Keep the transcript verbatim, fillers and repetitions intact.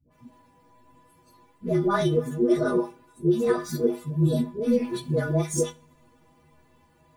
The body with willow, it helps with the wizard's domestic.